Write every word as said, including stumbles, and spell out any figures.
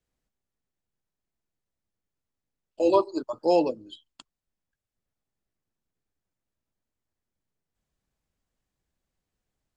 Olabilir bak, o olabilir.